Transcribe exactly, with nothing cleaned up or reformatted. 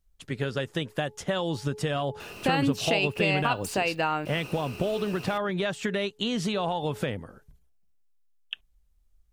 because I think that tells the tale in terms of Hall of Fame analysis. Anquan Boldin retiring yesterday. Is he a Hall of Famer?